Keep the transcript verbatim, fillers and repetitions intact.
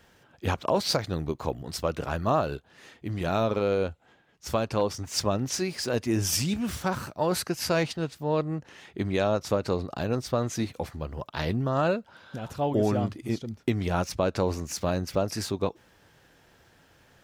Ihr habt Auszeichnungen bekommen, und zwar dreimal. Im Jahre zwanzig zwanzig seid ihr siebenfach ausgezeichnet worden, im Jahr zwanzig einundzwanzig offenbar nur einmal. Ja, trauriges Jahr, das stimmt. Und im Jahr zwanzig zweiundzwanzig sogar